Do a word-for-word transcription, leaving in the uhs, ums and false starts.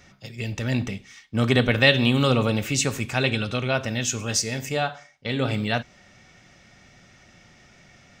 Evidentemente, no quiere perder ni uno de los beneficios fiscales que le otorga tener su residencia en los Emiratos